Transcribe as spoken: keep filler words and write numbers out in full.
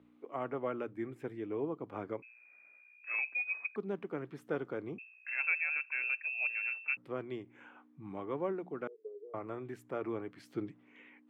ఆడవాళ్ల దినచర్యలో ఒక భాగం కున్నట్టు కనిపిస్తారు కానీ తత్వాన్ని మగవాళ్ళు కూడా బాగా ఆనందిస్తారు అనిపిస్తుంది.